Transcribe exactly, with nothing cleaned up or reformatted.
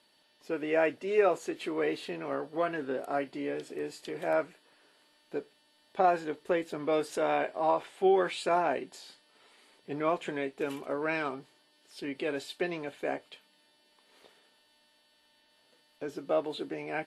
So the ideal situation, or one of the ideas, is to have the positive plates on both sides, all four sides, and alternate them around so you get a spinning effect as the bubbles are being activated.